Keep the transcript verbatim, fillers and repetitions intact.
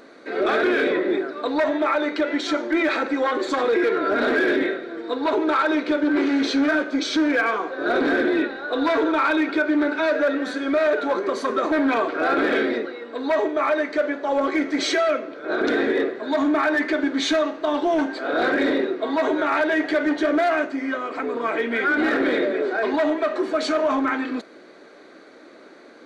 آمين. اللهم عليك بالشبيحة وأنصارهم. آمين. اللهم عليك بميليشيات الشيعة. آمين. اللهم عليك بمن آذى المسلمات واغتصبهن. آمين. اللهم عليك بطواغيت الشام. آمين. اللهم عليك ببشار الطاغوت. آمين. اللهم عليك بجماعته يا أرحم الراحمين. آمين. اللهم كف شرهم عن المسلمين.